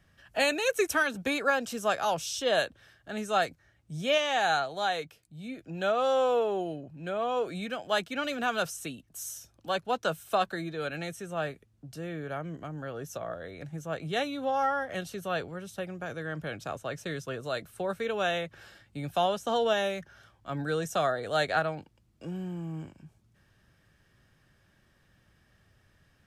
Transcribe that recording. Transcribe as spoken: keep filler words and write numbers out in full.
And Nancy turns beet red and she's like, oh shit. And he's like, yeah, like you, no, no, you don't like, you don't even have enough seats. Like, what the fuck are you doing? And Nancy's like, dude, I'm, I'm really sorry. And he's like, yeah, you are. And she's like, we're just taking him back to their grandparents' house. Like, seriously, it's like four feet away. You can follow us the whole way. I'm really sorry. Like, I don't, mm.